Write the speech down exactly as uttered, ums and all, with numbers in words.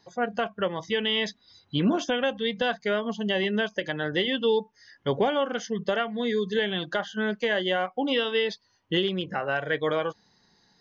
ofertas, promociones y muestras gratuitas que vamos añadiendo a este canal de YouTube, lo cual os resultará muy útil en el caso en el que haya unidades limitadas. Recordaros